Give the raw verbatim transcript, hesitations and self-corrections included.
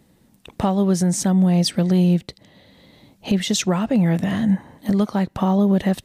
Paula was in some ways relieved. He was just robbing her then. It looked like Paula would have